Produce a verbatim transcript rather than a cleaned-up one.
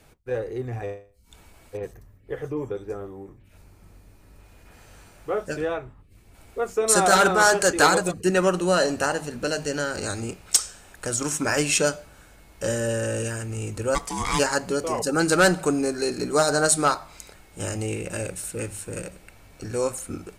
ايه نهايتك؟ ايه حدودك زي ما بيقولوا. بس يعني بس بس انت انا عارف انا بقى، انت نفسي انت عارف والله. الدنيا برضو بقى، انت عارف البلد هنا يعني كظروف معيشة. آه يعني دلوقتي اي حد دلوقتي، صعب. زمان زمان كنا ال- ال- الواحد انا اسمع يعني، آه في في اللي هو في